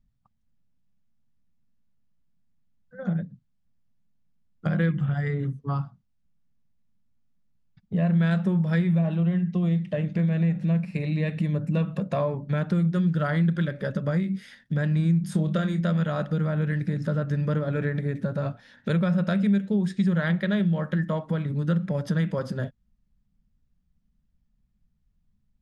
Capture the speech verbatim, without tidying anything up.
अरे भाई वाह। यार मैं तो भाई वैलोरेंट तो एक टाइम पे मैंने इतना खेल लिया कि मतलब बताओ, मैं तो एकदम ग्राइंड पे लग गया था भाई। मैं नींद सोता नहीं था, मैं रात भर वैलोरेंट खेलता था, दिन भर वैलोरेंट खेलता था। मेरे को ऐसा था कि मेरे को उसकी जो रैंक है ना, इमॉर्टल टॉप वाली, उधर पहुंचना ही पहुंचना है।